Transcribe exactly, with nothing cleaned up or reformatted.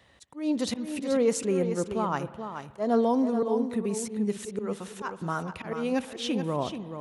screamed at him furiously in reply. Then along the road could be seen the figure of a fat man carrying a fishing rod.